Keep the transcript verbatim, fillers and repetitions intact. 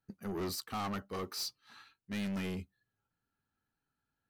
It was comic books, mainly